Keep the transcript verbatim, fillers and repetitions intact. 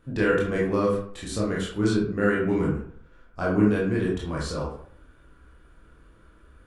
Dare to make love to some exquisite married woman. I wouldn't admit it to myself.